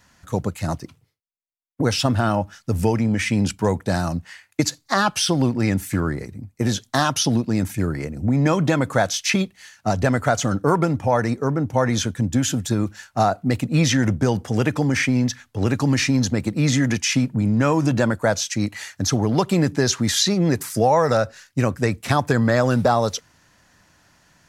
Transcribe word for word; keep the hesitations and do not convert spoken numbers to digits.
Maricopa County, where somehow the voting machines broke down. It's absolutely infuriating. It is absolutely infuriating. We know Democrats cheat. Uh, Democrats are an urban party. Urban parties are conducive to uh, make it easier to build political machines. Political machines make it easier to cheat. We know the Democrats cheat. And so we're looking at this. We've seen that Florida, you know, they count their mail-in ballots